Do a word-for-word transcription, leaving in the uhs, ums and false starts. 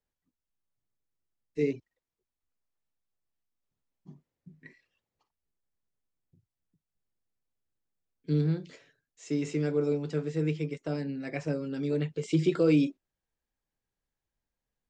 Sí, ujú. Sí, sí, me acuerdo que muchas veces dije que estaba en la casa de un amigo en específico y